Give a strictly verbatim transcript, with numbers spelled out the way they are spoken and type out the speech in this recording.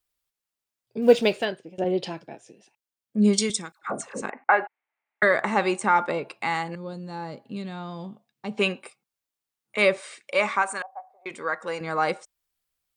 Which makes sense because I did talk about suicide. You do talk about suicide. I, or a heavy topic, and one that, you know, I think if it hasn't affected you directly in your life,